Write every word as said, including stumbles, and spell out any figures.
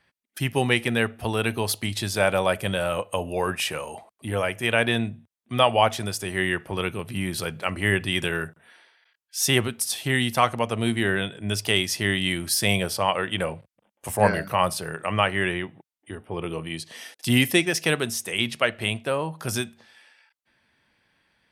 people making their political speeches at a, like an a, award show. You're like, dude, I didn't, I'm not watching this to hear your political views. I, I'm here to either see it, hear you talk about the movie, or in, in this case, hear you sing a song, or, you know, perform yeah. your concert. I'm not here to hear your political views. Do you think this could have been staged by Pink though? Because it,